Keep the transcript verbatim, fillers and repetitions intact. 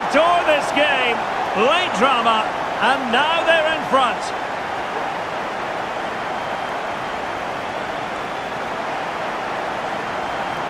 Tore this game, late drama, and now they're in front.